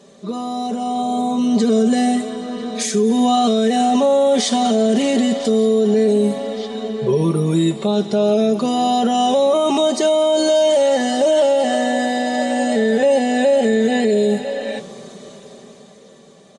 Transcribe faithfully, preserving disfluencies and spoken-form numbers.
গরম জলে শুয়ায়া মশারির তোলে, বড়ই পাতা গরম জলে,